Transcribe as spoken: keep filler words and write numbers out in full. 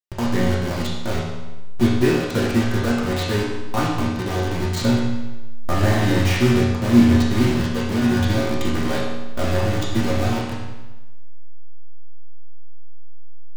Okay, right. With Bill to keep the record straight, I think the audience said, a man made sure that claim his deeds, but when there's nothing to be let, a man must be allowed.